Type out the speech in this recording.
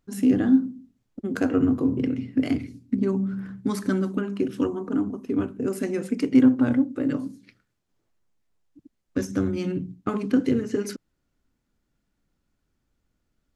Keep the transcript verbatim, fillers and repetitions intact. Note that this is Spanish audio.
Así era. Un carro no conviene. Eh, yo buscando cualquier forma para motivarte. O sea, yo sé que tira paro, pero pues también ahorita tienes el